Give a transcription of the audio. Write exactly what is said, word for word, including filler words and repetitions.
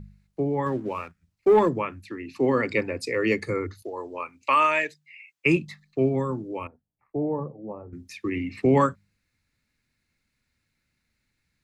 four one four one three four. Again, that's area code four one five, eight four one, four one three four.